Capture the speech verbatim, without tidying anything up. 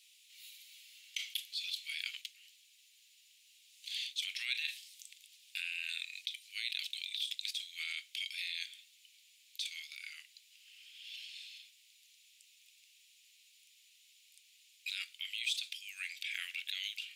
So let's weigh it up. So I dried it and weighed it. I've got a little, little uh, pot here. Tar that out. Now, I'm used to pouring powdered gold.